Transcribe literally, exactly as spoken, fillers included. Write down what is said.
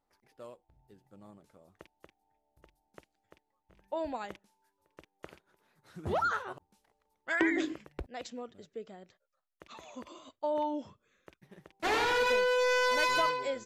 Next up is banana car. Oh my! Next mod is big head. Oh. Okay. Next up is